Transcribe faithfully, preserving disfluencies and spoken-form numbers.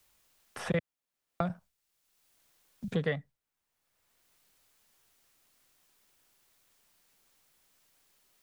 Sí. Ah, ¿qué qué?